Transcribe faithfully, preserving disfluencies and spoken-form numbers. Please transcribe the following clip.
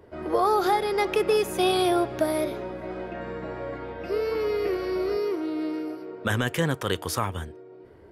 वो हर नकदी से ऊपर. مهما كان الطريق صعبا